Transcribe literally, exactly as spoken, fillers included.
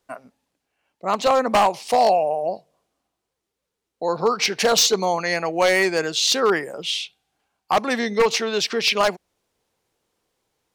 But I'm talking about fall or hurt your testimony in a way that is serious. I believe you can go through this Christian life